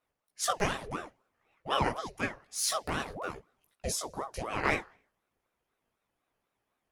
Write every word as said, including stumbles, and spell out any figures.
superba, una vita superba, e si continuerà.